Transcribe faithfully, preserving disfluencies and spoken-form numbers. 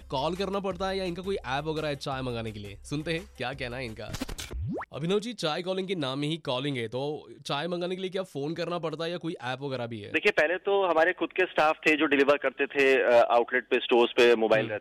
Call करना पड़ता है या इनका कोई ऐप वगैरह है चाय मंगाने के लिए? सुनते हैं क्या कहना है इनका। अभिनव जी, चाय कॉलिंग के नाम में ही कॉलिंग है, तो चाय मंगाने के लिए क्या फोन करना पड़ता है या कोई ऐप वगैरह भी है? देखिए, पहले तो हमारे खुद के स्टाफ थे जो डिलीवर करते थे आउटलेट पे, स्टोर्स पे मोबाइल